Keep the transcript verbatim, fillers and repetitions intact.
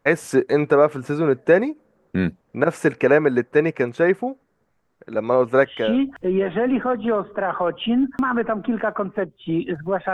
تحس انت بقى في السيزون التاني Mm. نفس الكلام اللي التاني كان شايفه لما انا قلت لك. Jeżeli chodzi o Strachocin, mamy tam kilka koncepcji zgłaszanych